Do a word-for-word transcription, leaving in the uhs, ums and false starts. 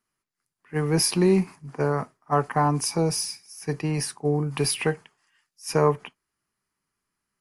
Previously, the Arkansas City School District served